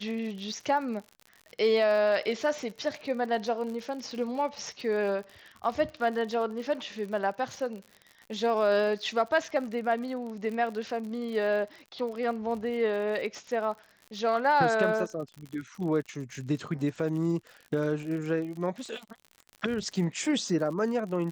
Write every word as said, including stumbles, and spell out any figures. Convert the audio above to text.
du, du scam. Et, euh, et ça, c'est pire que Manager OnlyFans selon moi, parce que en fait, Manager OnlyFans, tu fais mal à personne. Genre, euh, tu vas pas scam des mamies ou des mères de famille euh, qui ont rien demandé, euh, et cetera. Genre là. Le scam, euh... ça, c'est un truc de fou, ouais, tu, tu détruis des familles. Euh, je, je... Mais en plus, euh, ce qui me tue, c'est la manière dont ils